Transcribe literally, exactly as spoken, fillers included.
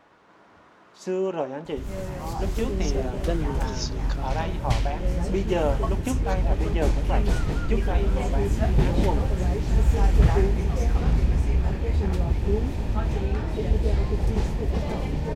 Xưa rồi anh chị, lúc trước thì à, ở đây họ bán, bây giờ lúc trước đây là bây giờ cũng vậy, trước đây họ bán áo quần.